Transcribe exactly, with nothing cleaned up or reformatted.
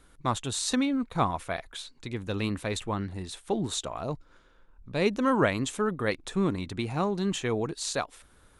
Master Simeon Carfax, to give the lean-faced one his full style, bade them arrange for a great tourney to be held in Sherwood itself,